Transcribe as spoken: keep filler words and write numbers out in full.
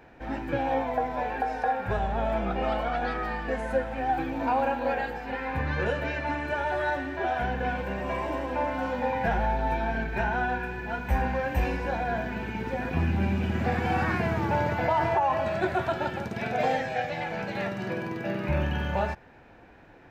Aura Production. Begitulah padamu, takkan aku mengingkari janji. Bohong.